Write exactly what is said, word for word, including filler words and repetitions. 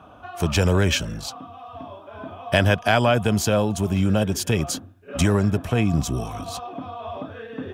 for generations and had allied themselves with the United States during the Plains Wars.